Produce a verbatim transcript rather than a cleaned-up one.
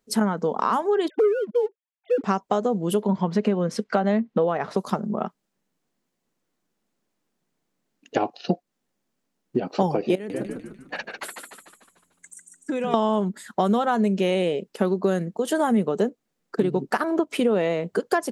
귀찮아도 아무리 바빠도 무조건 검색해보는 습관을 너와 약속하는 거야. 약속? 약속까지? 어, 예를 들어 그럼 언어라는 게 결국은 꾸준함이거든? 그리고 음. 깡도 필요해. 끝까지